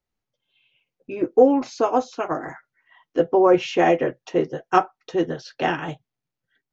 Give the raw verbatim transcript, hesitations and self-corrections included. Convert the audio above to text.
"You old sorcerer," the boy shouted to the, up to the sky.